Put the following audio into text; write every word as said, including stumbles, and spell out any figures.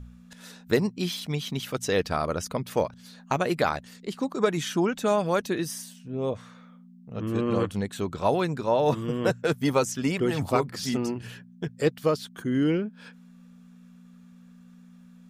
Wenn ich mich nicht verzählt habe, das kommt vor. Aber egal. Ich gucke über die Schulter. Heute ist, ja, das mm. wird heute nicht so grau in grau, mm. wie wir es lieben im Ruhrgebiet. Etwas kühl.